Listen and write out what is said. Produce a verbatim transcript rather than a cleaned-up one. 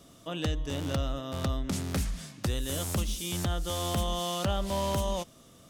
دلم دل خوشی ندارم و